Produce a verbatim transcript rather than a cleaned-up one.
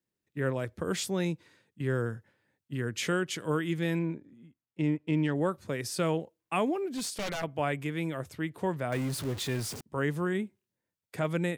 your life personally, your your church, or even in, in your workplace. So I want to just start out by giving our three core values, which is bravery, covenant,